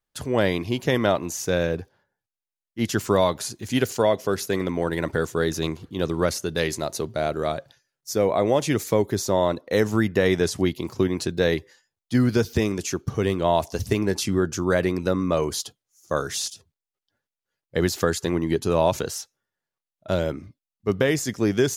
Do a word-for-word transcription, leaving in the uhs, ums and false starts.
Twain, he came out and said, eat your frogs. If you eat a frog first thing in the morning, and I'm paraphrasing, you know, the rest of the day is not so bad, right? So I want you to focus on every day this week, including today, do the thing that you're putting off, the thing that you are dreading the most first. Maybe it's first thing when you get to the office. Um, but basically, this